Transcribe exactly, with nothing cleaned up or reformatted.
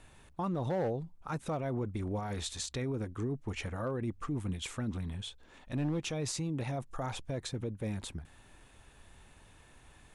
On the whole, I thought I would be wise to stay with a group which had already proven its friendliness, and in which I seemed to have prospects of advancement.